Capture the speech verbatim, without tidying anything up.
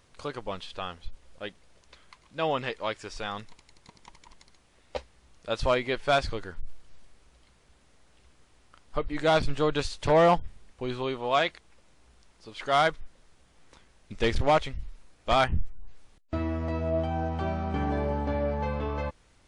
Click a bunch of times. Like, no one hate, likes this sound. That's why you get fast clicker. Hope you guys enjoyed this tutorial. Please leave a like, subscribe, and thanks for watching. Bye.